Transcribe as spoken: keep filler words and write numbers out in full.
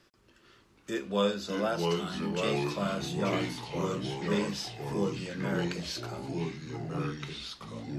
It was the last time J-class yachts would race for the America's Cup.